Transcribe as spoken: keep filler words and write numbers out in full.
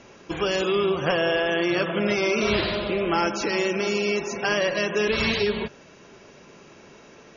ظلها يا ابني ما كنت أدري